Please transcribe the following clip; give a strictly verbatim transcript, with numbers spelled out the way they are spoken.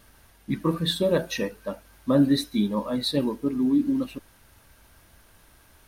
Il professore accetta, ma il destino ha in serbo per lui una sorpresa.